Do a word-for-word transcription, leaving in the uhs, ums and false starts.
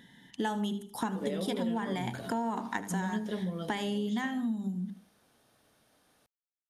เรามีความตึงเครียดทั้งวันแล้วก็อาจจะไปนั่ง